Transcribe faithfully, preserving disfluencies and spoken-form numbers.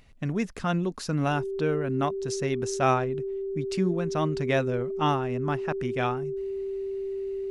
and with kind looks and laughter, and not to say beside, we two went on together, I and my happy guide.